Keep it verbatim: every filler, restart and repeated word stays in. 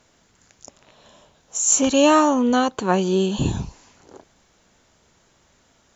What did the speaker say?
сериал на твоей